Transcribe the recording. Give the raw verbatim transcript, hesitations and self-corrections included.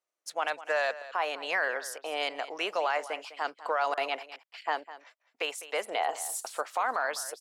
is one of the pioneers in legalizing hemp growing and hemp-based business for farmers